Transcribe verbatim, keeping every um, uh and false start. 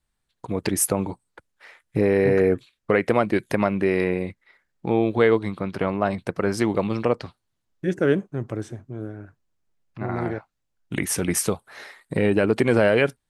como tristongo. Ok. Eh, por ahí te mandé, te mandé un juego que encontré online. ¿Te parece si jugamos un rato? Sí, está bien, me parece. Me da buena idea. Ah, listo, listo. Eh, ¿ya lo tienes ahí abierto?